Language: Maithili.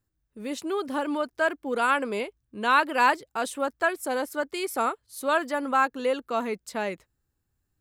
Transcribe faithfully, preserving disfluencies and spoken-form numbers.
विष्णुधर्मोत्तर पुराणमे नागराज अश्वत्तर सरस्वतीसँ स्वर जनबाक लेल कहैत छथि।